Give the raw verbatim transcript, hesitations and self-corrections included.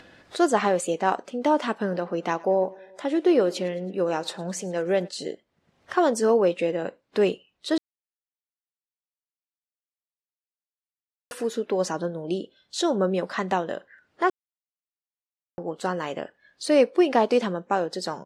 作者还有写到，听到他朋友的回答过后，他就对有钱人有了重新的认知。看完之后我也觉得，对，这付出多少的努力是我们没有看到的，那我赚来的，所以不应该对他们抱有这种